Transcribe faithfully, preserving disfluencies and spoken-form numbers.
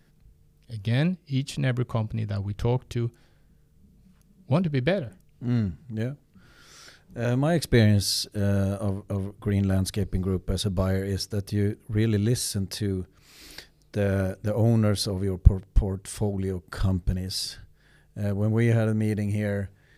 Again, each and every company that we talk to want to be better. Mm, yeah. Uh, my experience uh, of, of Green Landscaping Group as a buyer is that you really listen to the the owners of your por portfolio companies. Uh, when we had a meeting here